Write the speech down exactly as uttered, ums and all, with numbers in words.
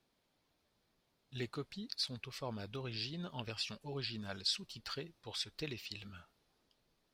Les copies sont au format d'origine en version originale sous-titrée pour ce téléfilm.